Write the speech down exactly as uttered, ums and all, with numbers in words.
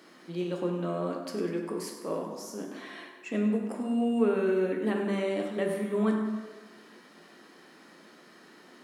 l'île Renotte, le Cosport. J'aime beaucoup euh, la mer, la vue loin.